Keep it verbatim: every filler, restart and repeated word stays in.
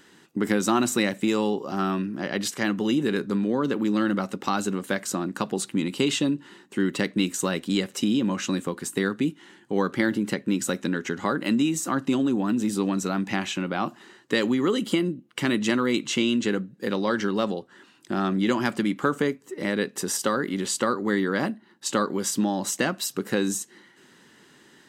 Because honestly, I feel, um, I, I just kind of believe that it, the more that we learn about the positive effects on couples communication through techniques like E F T, emotionally focused therapy, or parenting techniques like the Nurtured Heart, and these aren't the only ones, these are the ones that I'm passionate about, that we really can kind of generate change at a at a larger level. Um, you don't have to be perfect at it to start. You just start where you're at, start with small steps, because